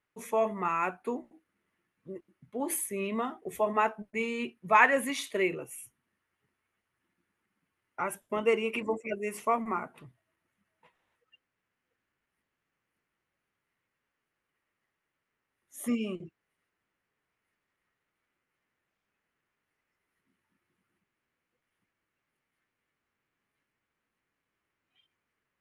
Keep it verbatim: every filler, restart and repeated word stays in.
o formato por cima, o formato de várias estrelas. As bandeirinhas que vão fazer esse formato. Sim.